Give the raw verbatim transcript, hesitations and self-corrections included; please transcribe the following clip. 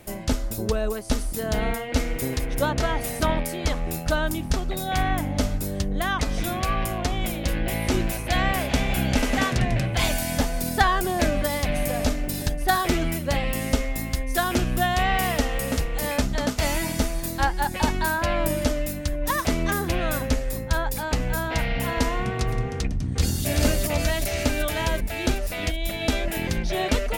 Ouais, ouais, c'est ça. Je dois pas sentir comme il faudrait. L'argent et le succès, ça me vexe, ça me vexe, ça me vexe, ça me vexe. Eh, eh, eh. Ah, ah, ah, ah. Ah, ah, ah, ah, ah, ah. Je veux qu'on mette sur la vitrine. Je veux qu'on